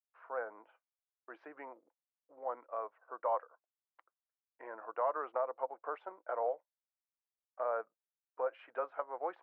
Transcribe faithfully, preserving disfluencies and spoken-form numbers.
friend receiving one of her daughter. And her daughter is not a public person at all, uh, but she does have a voicemail.